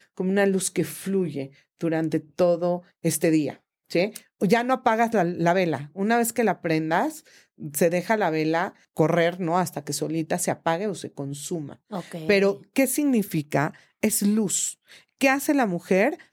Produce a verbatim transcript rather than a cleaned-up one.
como una luz que fluye durante todo este día, ¿sí? Ya no apagas la, la vela. Una vez que la prendas, se deja la vela correr, ¿no? Hasta que solita se apague o se consuma. Okay. Pero, ¿qué significa? Es luz. ¿Qué hace la mujer?